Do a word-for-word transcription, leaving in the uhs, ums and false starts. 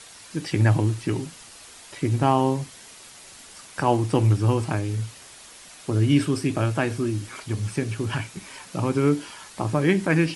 就停了好久，停到高中的时候才我的艺术细胞又再次涌现出来，然后就打算诶再去